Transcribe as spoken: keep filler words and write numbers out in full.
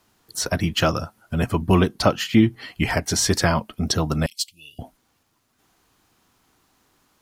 at each other, and if a bullet touched you, you had to sit out until the next war.